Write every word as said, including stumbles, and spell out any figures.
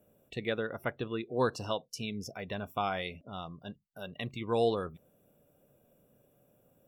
together effectively, or to help teams identify um, an, an empty role or